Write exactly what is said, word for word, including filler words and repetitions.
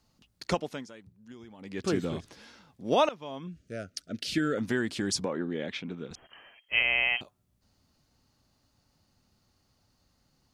A couple things I really want to get please, to, though. Please. One of them, yeah. I'm cur- I'm very curious about your reaction to this.